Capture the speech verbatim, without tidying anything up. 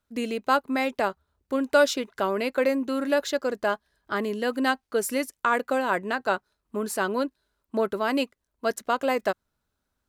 दिलीपाक मेळटा पूण तो शिटकावणे कडेन दुर्लक्ष करता आनी लग्नाक कसलीच आडखळ हाडनाका म्हूण सांगून मोटवानीक वचपाक लायता.